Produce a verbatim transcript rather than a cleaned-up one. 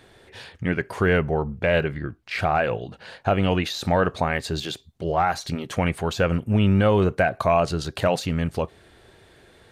near the crib or bed of your child. Having all these smart appliances just blasting you twenty-four seven, we know that that causes a calcium influx